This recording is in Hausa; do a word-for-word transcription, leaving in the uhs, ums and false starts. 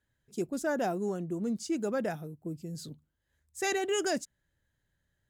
ke kusa da ruwan domin ci gaba da harkokinsu. Sai dai duk